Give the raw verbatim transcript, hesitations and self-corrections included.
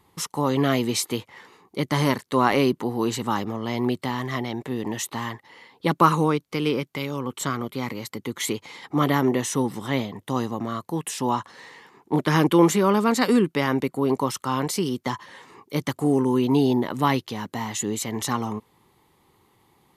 Uskoi naivisti, että Herttua ei puhuisi vaimolleen mitään hänen pyynnöstään, ja pahoitteli, ettei ollut saanut järjestetyksi Madame de Souvrain toivomaa kutsua, mutta hän tunsi olevansa ylpeämpi kuin koskaan siitä, että kuului niin vaikeapääsyisen salon